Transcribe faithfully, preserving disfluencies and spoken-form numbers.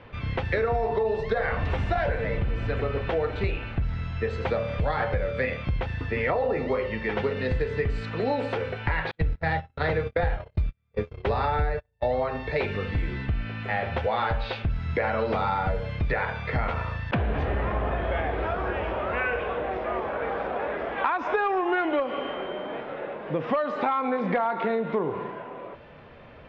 It all goes down Saturday, December the fourteenth. This is a private event. The only way you can witness this exclusive action-packed night of battles is live on pay-per-view at watch battle live dot com. I still remember the first time this guy came through.